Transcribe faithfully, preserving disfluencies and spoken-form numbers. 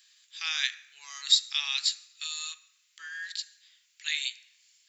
I was at a bird play.